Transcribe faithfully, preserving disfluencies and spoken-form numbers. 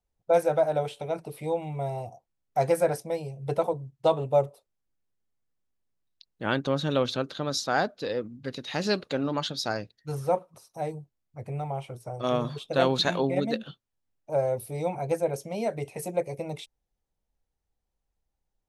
كذا بقى لو اشتغلت في يوم آه، اجازه رسميه بتاخد دبل برضه. يعني انت مثلا لو اشتغلت خمس ساعات آه، بتتحسب كأنهم عشر ساعات؟ بالظبط ايوه، اكنهم عشر ساعات، ولو اه طب اشتغلت وسا... يوم وده... كامل آه، في يوم اجازه رسميه بيتحسب لك اكنك